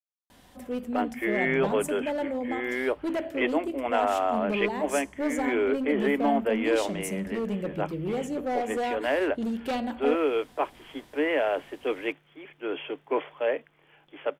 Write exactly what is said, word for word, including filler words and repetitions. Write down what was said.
peinture, de sculpture, et donc on a, j'ai convaincu euh, aisément d'ailleurs mes les, les artistes professionnels de participer à cet objectif de ce coffret qui s'appelle